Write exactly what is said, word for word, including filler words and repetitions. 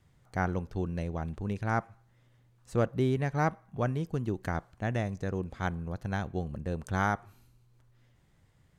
การลงทุนในวันพรุ่งนี้ครับสวัสดีนะครับวันนี้คุณอยู่กับน้าแดงจรูนพันธ์วัฒนวงศ์เหมือนเดิมครับ